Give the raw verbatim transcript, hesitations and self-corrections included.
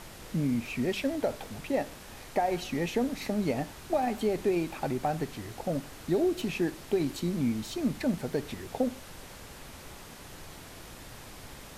女学生的图片。该学生声言，外界对塔利班的指控，尤其是对其女性政策的指控，